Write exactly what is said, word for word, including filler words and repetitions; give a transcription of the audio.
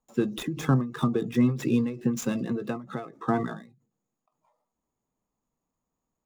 the two-term incumbent James E. Nathanson in the Democratic primary.